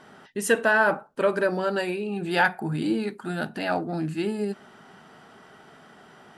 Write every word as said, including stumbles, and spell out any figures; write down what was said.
E você está programando aí enviar currículo? Já tem algum envio?